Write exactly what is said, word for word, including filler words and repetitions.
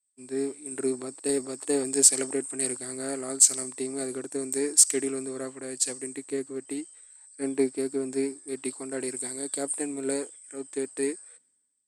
வந்து இன்று birthday birthday வந்து செலிப்ரேட் பண்ணியிருக்காங்க லால் சலாம் டீம். அதுக்கடுத்து வந்து ஸ்கெடியூல் வந்து வராப்படாச்சு அப்படின்ட்டு கேக் வெட்டி ரெண்டு கேக்கு வந்து வெட்டி கொண்டாடி இருக்காங்க. கேப்டன் மில்லர் இருபத்தி எட்டு